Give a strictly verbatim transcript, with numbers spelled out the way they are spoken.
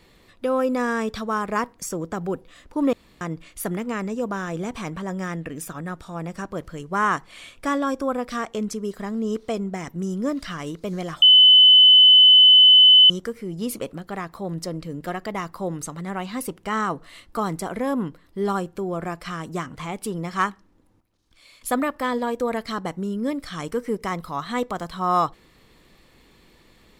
โดยนายทวารัตน์สูตบุตรผู้อำนวยการสำนักงานนโยบายและแผนพลังงานหรือสนพ.นะคะเปิดเผยว่าการลอยตัวราคา เอ็น จี วี ครั้งนี้เป็นแบบมีเงื่อนไขเป็นเวลานี้ก็คือยี่สิบเอ็ดมกราคมจนถึงกรกฎาคมสองพันห้าร้อยห้าสิบเก้าก่อนจะเริ่มลอยตัวราคาอย่างแท้จริงนะคะสำหรับการลอยตัวราคาแบบมีเงื่อนไขก็คือการขอให้ปตท.